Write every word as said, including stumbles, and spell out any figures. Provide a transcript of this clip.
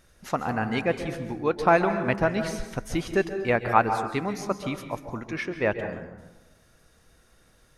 Von einer negativen Beurteilung Metternichs verzichtet er geradezu demonstrativ auf politische Wertungen.